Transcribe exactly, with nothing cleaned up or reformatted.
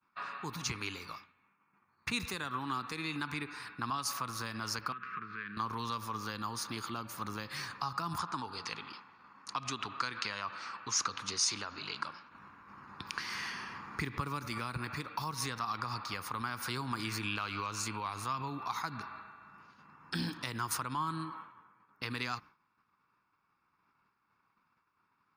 वो तुझे मिलेगा। फिर तेरा रोना, तेरे लिए ना फिर नमाज फ़र्ज़ है, ना ज़कात फ़र्ज़ है, ना रोज़ा फ़र्ज़ है, ना हुस्न अखलाक फ़र्ज़ है, आकाम ख़त्म हो गए तेरे लिए। अब जो तू करके आया उसका तुझे सिला मिलेगा। फिर परवरदिगार ने फिर और ज़्यादा आगाह किया, फरमाया फ़यौम इज़िन ला युअज़्ज़िबु अज़ाबहु अहद, ए नाफरमान, ए मेरे